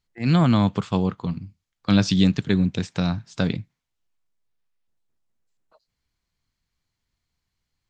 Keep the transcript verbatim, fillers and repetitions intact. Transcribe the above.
Eh, no, no, por favor, con, con la siguiente pregunta está, está bien.